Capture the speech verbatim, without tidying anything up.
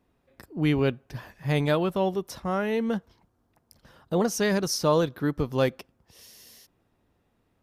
we would hang out with all the time. I want to say I had a solid group of like